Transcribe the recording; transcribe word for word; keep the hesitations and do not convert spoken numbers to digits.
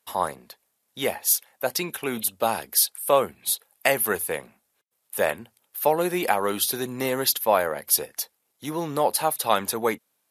Behind. Yes, that includes bags, phones, everything. Then, follow the arrows to the nearest fire exit. You will not have time to wait.